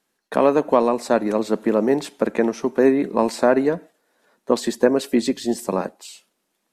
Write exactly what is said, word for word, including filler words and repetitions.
Cal adequar l'alçària dels apilaments perquè no superi l'alçària dels sistemes físics instal·lats.